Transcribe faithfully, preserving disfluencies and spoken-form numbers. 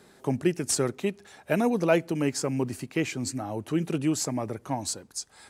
completed circuit, and I would like to make some modifications now to introduce some other concepts.